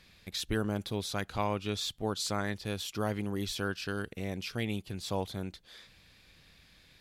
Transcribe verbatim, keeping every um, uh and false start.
experimental psychologist, sports scientist, driving researcher, and training consultant.